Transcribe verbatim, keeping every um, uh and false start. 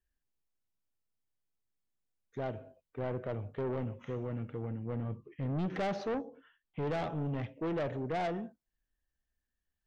Claro, claro, claro, qué bueno, qué bueno, qué bueno. Bueno, en mi caso era una escuela rural